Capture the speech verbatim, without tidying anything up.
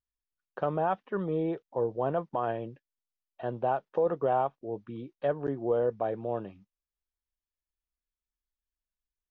Come after me or one of mine, and that photograph will be everywhere by morning.